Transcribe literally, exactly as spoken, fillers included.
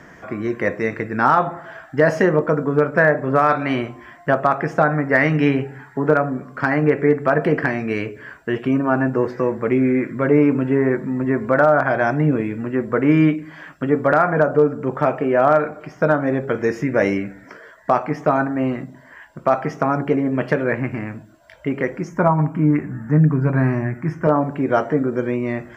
कि ये कहते हैं कि जनाब जैसे वक्त गुजरता है गुजार लें, या पाकिस्तान में जाएंगे उधर हम खाएंगे, पेट भर के खाएंगे। तो यकीन माने दोस्तों, बड़ी बड़ी मुझे मुझे बड़ा हैरानी हुई, मुझे बड़ी मुझे बड़ा मेरा दिल दुखा कि यार किस तरह मेरे परदेसी भाई पाकिस्तान में पाकिस्तान के लिए मचल रहे हैं, ठीक है, किस तरह उनकी दिन गुजर रहे हैं, किस तरह उनकी रातें गुजर रही हैं।